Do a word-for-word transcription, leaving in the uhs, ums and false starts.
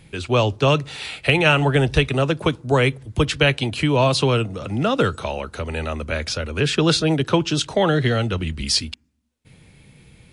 as well. Doug, hang on. We're going to take another quick break. We'll put you back in queue. Also, a, another caller coming in on the backside of this. You're listening to Coach's Corner here on W B C.